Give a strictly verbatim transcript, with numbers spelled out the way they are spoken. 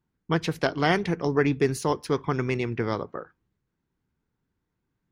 Much of that land had already been sold to a condominium developer.